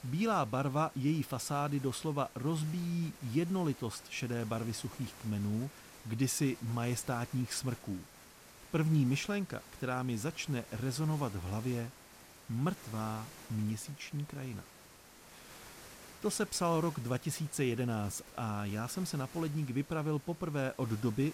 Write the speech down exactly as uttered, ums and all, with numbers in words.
Bílá barva její fasády doslova rozbíjí jednolitost šedé barvy suchých kmenů, kdysi majestátních smrků. První myšlenka, která mi začne rezonovat v hlavě, mrtvá měsíční krajina. To se psal rok dva tisíce jedenáct a já jsem se na Poledník vypravil poprvé od doby,